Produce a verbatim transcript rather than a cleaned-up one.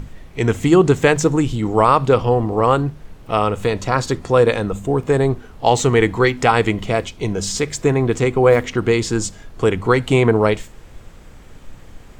In the field defensively, he robbed a home run uh, on a fantastic play to end the fourth inning. Also made a great diving catch in the sixth inning to take away extra bases. Played a great game in right field.